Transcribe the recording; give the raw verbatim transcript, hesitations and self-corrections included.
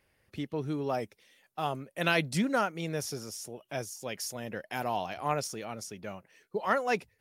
people who like, um, and I do not mean this as a sl- as like slander at all. I honestly, honestly don't. Who aren't like